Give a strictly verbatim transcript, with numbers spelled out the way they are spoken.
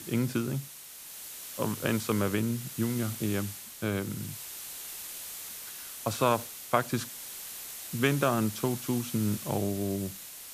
ingen tid, ikke? Og endte som at vinde junior-E M. Øhm, og så faktisk vinteren to tusind og